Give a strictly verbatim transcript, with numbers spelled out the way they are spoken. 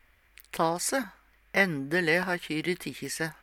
Ta seg, endelig har Kyrre tikket seg.